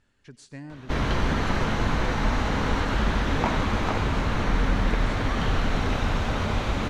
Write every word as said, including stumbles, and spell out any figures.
should stand in